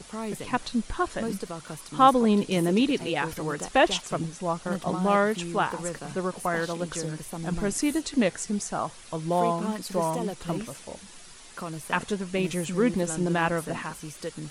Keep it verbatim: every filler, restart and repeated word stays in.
Captain Puffin, hobbling in immediately afterwards, fetched from his locker a large flask of the required elixir, and proceeded to mix himself a long, strong tumblerful. After the Major's rudeness in the matter of the hat,